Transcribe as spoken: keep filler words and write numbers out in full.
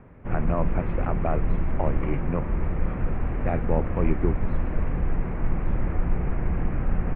حنا فصل اول آیه نه در باب‌های دو.